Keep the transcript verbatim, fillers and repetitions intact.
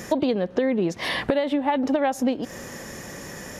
will be in the thirties. But as you head into the rest of the